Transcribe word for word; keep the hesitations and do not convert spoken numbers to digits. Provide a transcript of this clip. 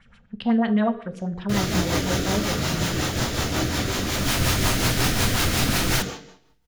I cannot know for some time how it will go.